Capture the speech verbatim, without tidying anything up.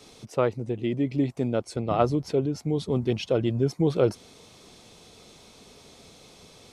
bezeichnete lediglich den Nationalsozialismus und den Stalinismus als